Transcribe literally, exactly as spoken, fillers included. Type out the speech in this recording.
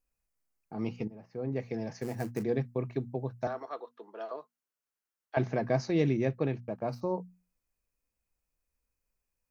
a mi generación y a generaciones anteriores porque un poco estábamos acostumbrados al fracaso y a lidiar con el fracaso